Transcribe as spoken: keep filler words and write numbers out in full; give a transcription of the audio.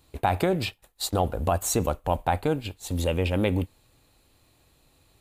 les packages. Sinon, ben, bâtissez votre propre package si vous n'avez jamais goûté.